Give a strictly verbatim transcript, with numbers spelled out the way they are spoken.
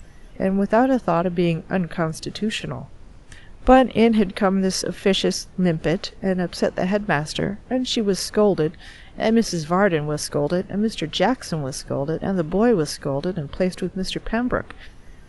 and without a thought of being unconstitutional. But in had come this officious limpet, and upset the headmaster, and she was scolded, and Missus Varden was scolded, and Mister Jackson was scolded, and the boy was scolded, and placed with Mister Pembroke.